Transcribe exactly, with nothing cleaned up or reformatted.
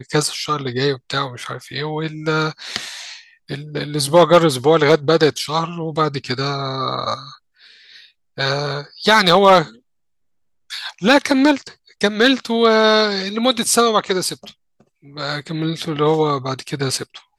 كذا الشهر اللي جاي وبتاع ومش عارف ايه، وال ال- الاسبوع جر اسبوع لغايه بدات شهر، وبعد كده آه يعني هو. لا كملت كملت ولمده سنه وبعد كده سبته. آه، كملته اللي هو بعد كده سبته.